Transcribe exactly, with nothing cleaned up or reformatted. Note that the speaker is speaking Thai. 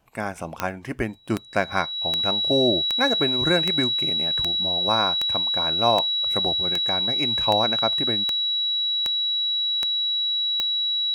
งานสำคัญที่เป็นจุดแตกหักของทั้งคู่น่าจะเป็นเรื่องที่บิลเกตเนี่ยถูกมองว่าทำการลอกระบบบริการ Macintosh นะครับที่เป็น